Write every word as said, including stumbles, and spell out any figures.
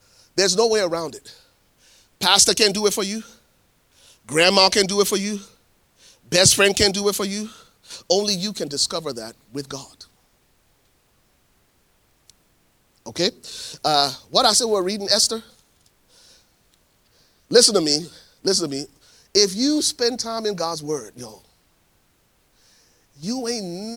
There's no way around it. Pastor can do it for you. Grandma can do it for you. Best friend can do it for you. Only you can discover that with God. Okay? Uh, what I said we're reading, Esther? Listen to me. Listen to me. If you spend time in God's word, yo, you ain't